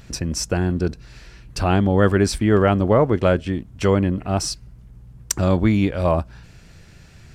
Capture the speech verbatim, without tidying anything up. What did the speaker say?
in Standard Time, or wherever it is for you around the world. We're glad you're joining us. Uh, we are